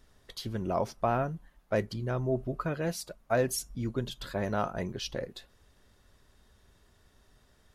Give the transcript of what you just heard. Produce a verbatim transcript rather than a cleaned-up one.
aktiven Laufbahn bei Dinamo Bukarest als Jugendtrainer eingestellt.